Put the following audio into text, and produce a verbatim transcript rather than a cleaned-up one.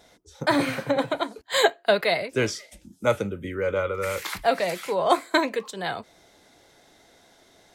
Okay. There's nothing to be read out of that. Okay, cool. Good to know.